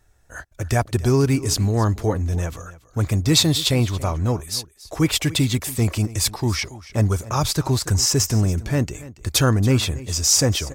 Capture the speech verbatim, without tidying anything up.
Adaptability is more important than ever. When conditions change without notice, quick strategic thinking is crucial. And with obstacles consistently impending, determination is essential.